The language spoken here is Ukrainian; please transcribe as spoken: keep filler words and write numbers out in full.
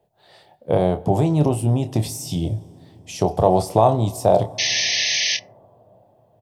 Повинні розуміти всі, що в православній церкві